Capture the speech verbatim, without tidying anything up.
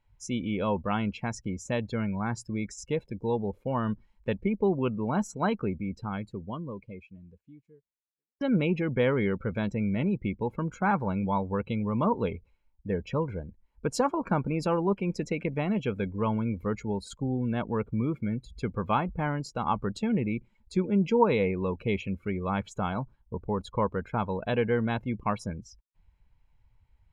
C E O Brian Chesky said during last week's Skift Global Forum that people would less likely be tied to one location in the future. It's a major barrier preventing many people from traveling while working remotely, their children. But several companies are looking to take advantage of the growing virtual school network movement to provide parents the opportunity to enjoy a location-free lifestyle, reports corporate travel editor Matthew Parsons.